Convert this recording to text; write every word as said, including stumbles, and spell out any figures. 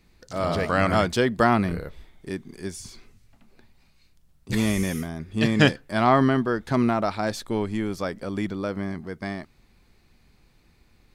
Uh, Jake Browning. Uh, Jake Browning. Yeah. It is. He ain't it, man. He ain't it. And I remember coming out of high school, he was like Elite eleven with Ant.